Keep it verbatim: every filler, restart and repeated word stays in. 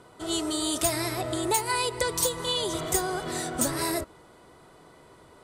君がいないときっと